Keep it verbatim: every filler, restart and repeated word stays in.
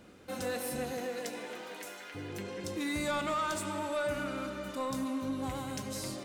Ya no has vuelto más.